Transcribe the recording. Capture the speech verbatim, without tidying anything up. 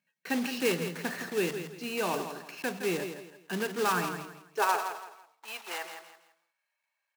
Cynllun cychwyn diolch llyfr yn y blaen dar i ddim.